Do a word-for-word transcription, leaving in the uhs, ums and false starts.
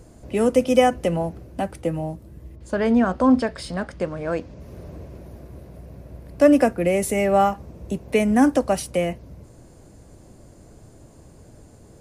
病的であってもなくても、それには頓着しなくてもよい。とにかく冷静は一遍何とかして